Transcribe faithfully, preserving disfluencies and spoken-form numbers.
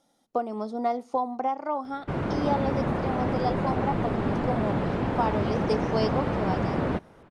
Ponemos una alfombra roja y a los extremos de la alfombra ponemos como faroles de fuego que vayan